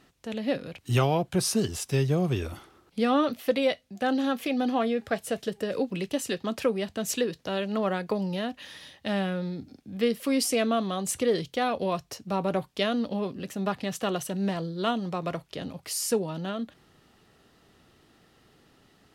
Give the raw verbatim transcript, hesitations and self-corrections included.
eller hur? Ja, precis. Det gör vi ju. Ja, för det, den här filmen har ju på ett sätt lite olika slut. Man tror ju att den slutar några gånger. Um, vi får ju se mamman skrika åt Babadocken och liksom verkligen ställa sig mellan Babadocken och sonen.